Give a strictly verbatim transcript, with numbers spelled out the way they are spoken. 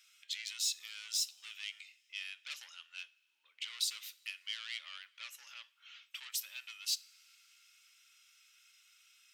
Jesus is living in Bethlehem, that Joseph and Mary are in Bethlehem towards the end of this